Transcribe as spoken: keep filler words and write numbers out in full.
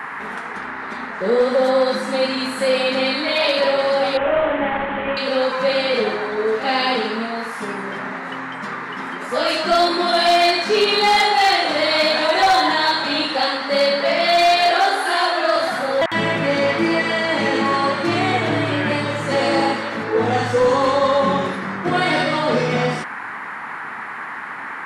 Todos me dicen el negro, yo negro, pero cariñoso. Soy como el chile verde, llorona, picante, pero sabroso. Que quiero, quiero ser corazón, bueno es.